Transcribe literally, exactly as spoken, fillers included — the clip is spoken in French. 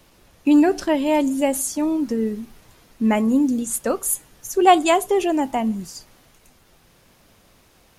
Une autre réalisation de Manning Lee Stokes sous l'alias de Jonathan Lee.